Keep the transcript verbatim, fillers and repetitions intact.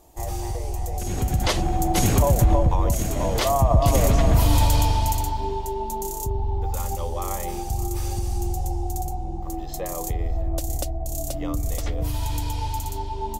Out here, young nigga,